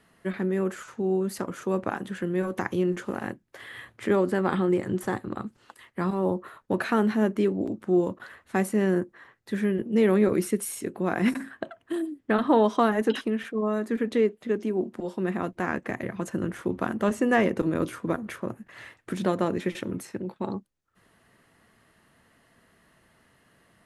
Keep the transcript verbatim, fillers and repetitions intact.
还没有出小说版，就是没有打印出来，只有在网上连载嘛。然后我看了他的第五部，发现就是内容有一些奇怪，然后我后来就听说，就是这这个第五部后面还要大改，然后才能出版，到现在也都没有出版出来，不知道到底是什么情况。